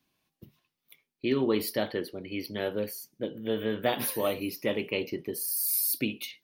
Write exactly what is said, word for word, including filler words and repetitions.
He always stutters when he's nervous. That, that, that's why he's delegated the speech.